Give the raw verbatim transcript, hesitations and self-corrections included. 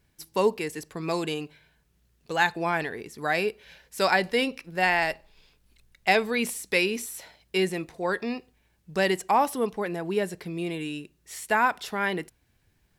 focus is promoting Black wineries, right? So I think that every space is important, but it's also important that we as a community stop trying to